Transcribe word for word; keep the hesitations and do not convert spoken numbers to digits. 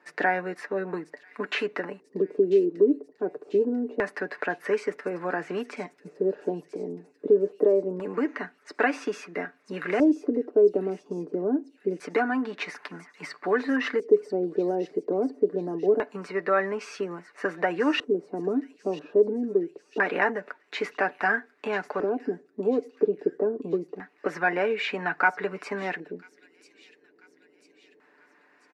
встраивает свой быт. Учитывай, бытие и быт активно участвуют в процессе твоего развития и совершенствования. При выстраивании быта спроси себя, являются ли твои домашние дела для тебя магическими? Используешь ли ты свои дела и ситуации для набора индивидуальной силы? Создаешь ли сама волшебный быт? Порядок, чистота и аккуратно – вот три кита быта, позволяющие накапливать энергию.